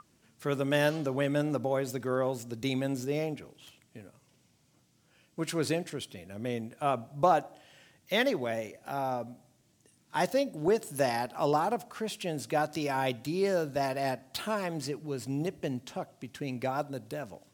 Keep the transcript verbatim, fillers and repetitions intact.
For the men, the women, the boys, the girls, the demons, the angels, you know, which was interesting. I mean, uh, but anyway, um, I think with that, a lot of Christians got the idea that at times it was nip and tuck between God and the devil.